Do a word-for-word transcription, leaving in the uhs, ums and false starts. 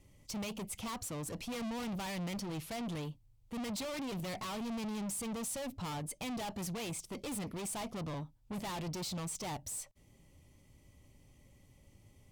To make its capsules appear more environmentally friendly, the majority of their aluminum single-serve pods end up as waste that isn't recyclable, without additional steps.